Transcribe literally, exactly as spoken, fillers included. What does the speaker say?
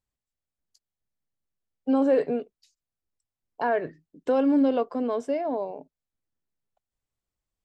No sé, mm, a ver, ¿todo el mundo lo conoce o...?